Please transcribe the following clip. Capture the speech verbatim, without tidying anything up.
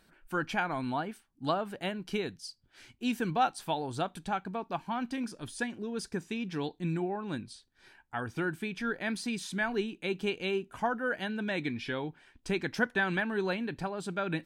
for a chat on life, love, and kids. Ethan Butts follows up to talk about the hauntings of Saint Louis Cathedral in New Orleans. Our third feature, M C Smelly, aka Carter and the Meghan Show, take a trip down memory lane to tell us about an